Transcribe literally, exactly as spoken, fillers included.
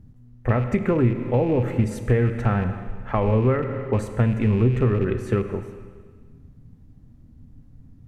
Practically all of his spare time, however, was spent in literary circles.